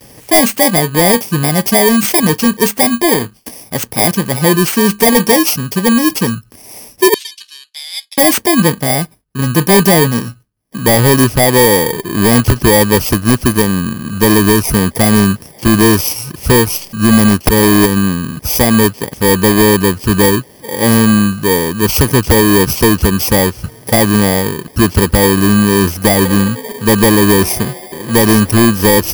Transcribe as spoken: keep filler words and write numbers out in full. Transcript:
First ever World Humanitarian Summit in Istanbul, as part of the Holy See's delegation to the meeting. Correspondent there, Linda Baldoni. The Holy Father wanted to have a significant delegation coming to this first humanitarian summit for the world of today, and uh, the Secretary of State himself, Cardinal Pietro Parolin, is guiding the delegation. That includes also